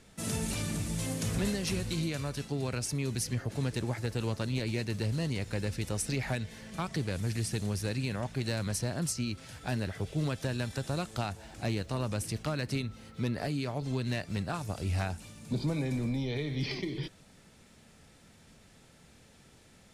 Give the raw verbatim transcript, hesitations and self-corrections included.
من ناحيته الناطق الرسمي باسم حكومة الوحدة الوطنية إياد الدهماني أكد في تصريح عقب مجلس وزاري عقد مساء أمس أن الحكومة لم تتلقى أي طلب استقالة من أي عضو من أعضائها. نتمنى أن النية هذه